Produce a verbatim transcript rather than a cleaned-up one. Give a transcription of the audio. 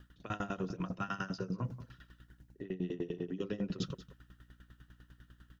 disparos, de matanzas, ¿no? Eh, violentos.